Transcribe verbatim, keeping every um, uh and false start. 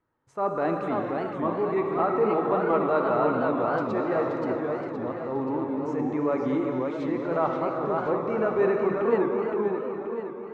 Sab bank ಮಗುಗೆ ಖಾತೆ open ಮಾಡಿದಾಗ ನಮ್ಗೆ ಆಶ್ಚರ್ಯ ಆಯ್ತು. ಮತ್ತು ಅವರು ಇನ್ಸೆಂಟಿವ್ ಆಗಿ ಶೇಕಡ ಹತ್ತು ಬಡ್ಡಿನ ಬೇರೆ ಕೊಟ್ಟರು.